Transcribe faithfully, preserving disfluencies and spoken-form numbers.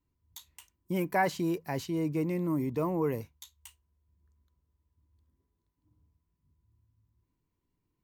Yínká ṣe àṣeyege nínú ìdánwò rẹ̀.